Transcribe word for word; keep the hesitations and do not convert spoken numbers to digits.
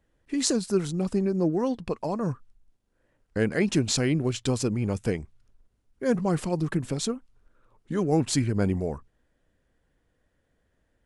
He says there's nothing in the world but honor. An ancient saying which doesn't mean a thing. And my father confessor? You won't see him anymore.